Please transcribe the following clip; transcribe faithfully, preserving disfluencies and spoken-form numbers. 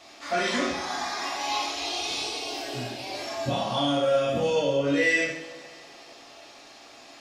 കളിക്കൂ. പാറ പോലെ